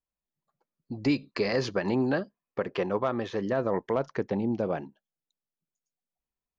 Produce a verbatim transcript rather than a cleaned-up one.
Dic que és benigna perquè no va més enllà del plat que tenim davant.